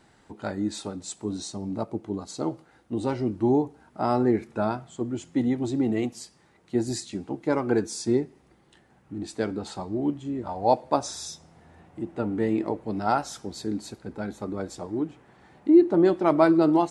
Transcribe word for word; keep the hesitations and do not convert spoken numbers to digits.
colocar isso à disposição da população, nos ajudou a alertar sobre os perigos iminentes que existiam. Então, quero agradecer ao Ministério da Saúde, à OPAS e também ao CONAS, Conselho de Secretários Estaduais de Saúde, e também o trabalho da nossa